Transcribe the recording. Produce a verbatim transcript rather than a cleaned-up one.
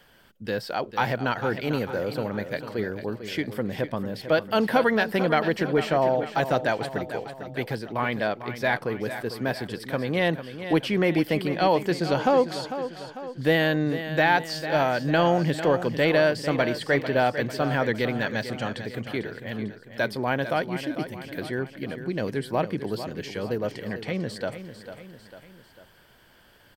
this. I, I have not heard any of those. I want to make that clear. We're shooting from the hip on this. But uncovering that thing about Richard Wishall, I thought that was pretty cool because it lined up exactly with this message that's coming in, which you may be thinking, oh, if this is a hoax, then that's uh, known historical data. Somebody scraped it up, and somehow they're getting that message onto the computer. And that's a line I thought you should be thinking because you're, you know, we know there's a lot of people listening to this show. They love to entertain this stuff.